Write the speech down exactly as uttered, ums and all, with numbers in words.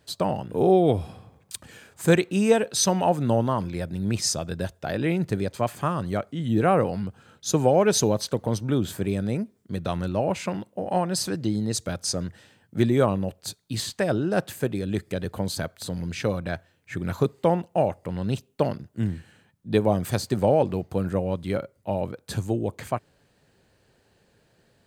stan. Oh. För er som av någon anledning missade detta eller inte vet vad fan jag yrar om, så var det så att Stockholms Bluesförening med Danne Larsson och Arne Svedin i spetsen ville göra något istället för det lyckade koncept som de körde tjugosjutton, arton och nitton. Mm. Det var en festival då på en radie av två kvart.